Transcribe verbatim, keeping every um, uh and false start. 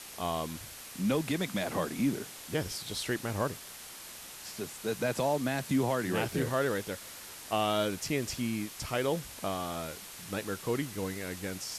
Um, no gimmick Matt Hardy either. Yeah, this is just straight Matt Hardy. It's just, that, that's all Matthew Hardy Matthew right there. Matthew Hardy right there. Uh, the T N T title, uh, Nightmare Cody going against